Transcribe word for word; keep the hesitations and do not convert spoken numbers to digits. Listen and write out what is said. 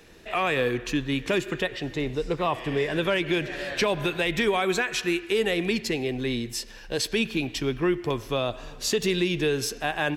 I owe to the close protection team that look after me and the very good job that they do. I was actually in a meeting in Leeds uh, speaking to a group of uh, city leaders and